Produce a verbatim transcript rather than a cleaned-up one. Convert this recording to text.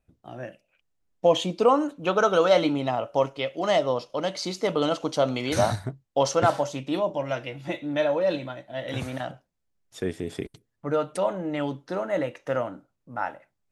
A ver. Positron, yo creo que lo voy a eliminar, porque una de dos, o no existe porque no lo he escuchado en mi vida, o suena positivo, por la que me, me lo voy a elima- a eliminar. Sí, sí, sí. Protón, neutrón, electrón. Vale.